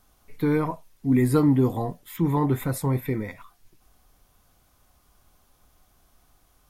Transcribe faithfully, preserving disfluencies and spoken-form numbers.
Secteur où les hommes de rang, souvent de façon éphémère